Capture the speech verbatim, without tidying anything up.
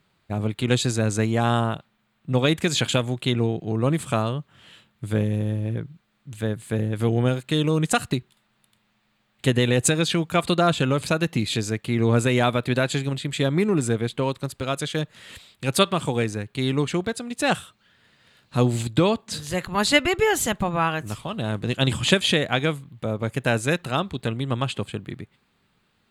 אבל כאילו יש איזו הזיה נוראית כזה, שעכשיו הוא כאילו, הוא לא נבחר, ו... ו... ו... והוא אומר כאילו, ניצחתי. כדי לייצר איזשהו קרב תודעה שלא הפסדתי, שזה כאילו הזיה, ואת יודעת שיש גם אנשים שיאמינו לזה, ויש תיאוריות קונספירציה שרצות מאחורי זה, כאילו שהוא בעצם ניצח. העובדות... זה כמו שביבי עושה פה בארץ. נכון, אני חושב שאגב, בקטע הזה, טראמפ הוא תלמיד ממש טוב של ביבי.